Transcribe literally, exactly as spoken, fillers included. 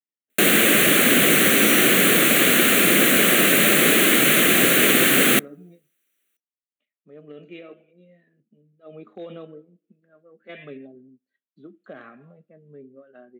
Lớn mấy ông lớn kia ông ấy ông ấy khôn, ông ấy ông ấy khen mình là dũng cảm, khen mình gọi là gì